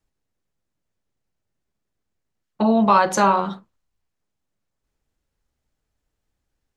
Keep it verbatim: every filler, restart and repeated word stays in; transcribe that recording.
어, 맞아.